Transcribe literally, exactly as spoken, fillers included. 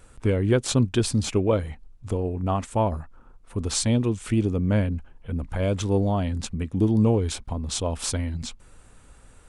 They are yet some distance away, though not far, for the sandaled feet of the men and the pads of the lions make little noise upon the soft sands.